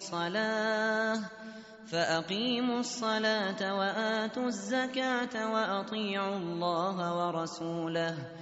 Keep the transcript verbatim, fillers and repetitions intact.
الصلاة فأقيموا الصلاة وآتوا الزكاة وأطيعوا الله ورسوله